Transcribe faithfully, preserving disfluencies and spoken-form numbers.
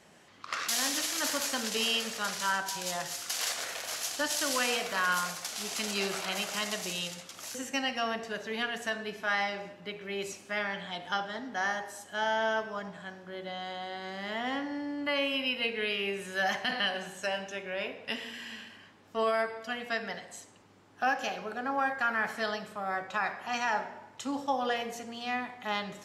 And I'm just going to put some beans on top here, just to weigh it down. You can use any kind of bean. This is going to go into a three hundred seventy-five degrees Fahrenheit oven. That's uh, one hundred eighty degrees centigrade for twenty-five minutes. Okay, we're going to work on our filling for our tart. I have two whole eggs in here and